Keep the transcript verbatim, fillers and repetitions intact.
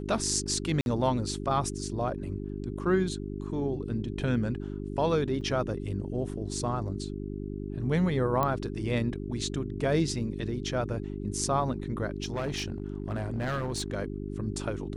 Thus skimming along as fast as lightning, the crews, cool and determined, followed each other in awful silence. And when we arrived at the end, we stood gazing at each other in silent congratulation on our narrow escape from total